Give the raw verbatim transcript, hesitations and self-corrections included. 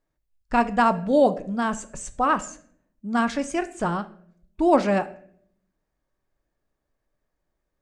Когда Бог нас спас, наши сердца тоже